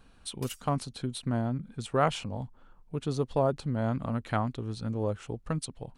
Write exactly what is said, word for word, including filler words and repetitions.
which constitutes man is rational, which is applied to man on account of his intellectual principle.